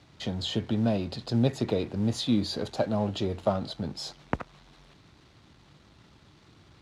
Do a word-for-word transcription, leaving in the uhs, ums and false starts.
should be made to mitigate the misuse of technology advancements.